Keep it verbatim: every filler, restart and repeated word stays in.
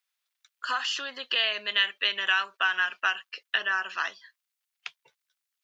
Collwyd y gêm yn erbyn yr Alban ar Barc yr Arfau.